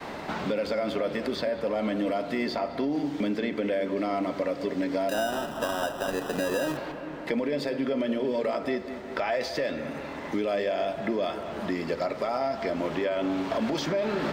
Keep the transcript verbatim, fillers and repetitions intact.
Berdasarkan surat itu saya telah menyurati satu Menteri Pendayagunaan Aparatur Negara, kemudian saya juga menyurati K S N wilayah dua di Jakarta, kemudian Ombudsman